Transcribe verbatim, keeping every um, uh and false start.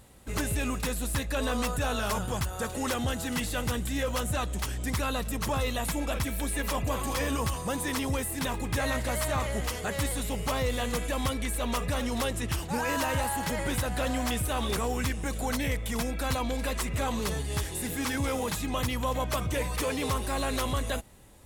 Biselu teso sekana mitala Apa, takula manje mishanga ndiye wanzatu Tingala tibae la sunga tifuse fa kwa tu elo Manje ni wesi na kudala nkasaku Atise so bae la nota mangisa maganyu Manje muela ya sukupesa ganyu misamu Kaulipe koneki unkala monga chikamu Sifili wewo chimani wawa pakek Toni mankala na manta